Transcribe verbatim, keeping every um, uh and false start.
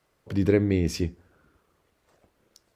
di tre mesi.